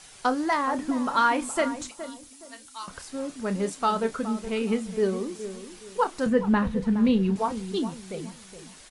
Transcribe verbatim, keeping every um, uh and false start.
A lad whom I sent to Oxford when his father couldn't pay his bills. What does it matter to me what he thinks?